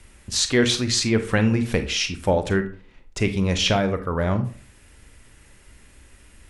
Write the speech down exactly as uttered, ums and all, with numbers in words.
Scarcely see a friendly face, she faltered, taking a shy look around.